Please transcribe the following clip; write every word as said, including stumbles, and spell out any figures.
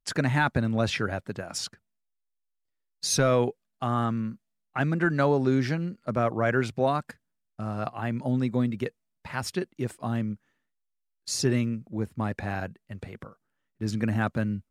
it's going to happen unless you're at the desk. So um, I'm under no illusion about writer's block. Uh, I'm only going to get past it if I'm sitting with my pad and paper. It isn't going to happen